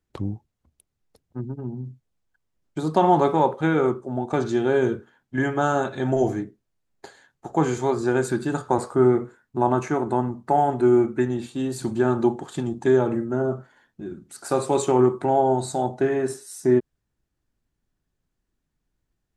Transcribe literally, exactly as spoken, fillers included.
tout. Mhm, mhm. Je suis totalement d'accord. Après, euh, pour mon cas, je dirais l'humain est mauvais. Pourquoi je choisirais ce titre? Parce que la nature donne tant de bénéfices ou bien d'opportunités à l'humain, euh, que ça soit sur le plan santé, c'est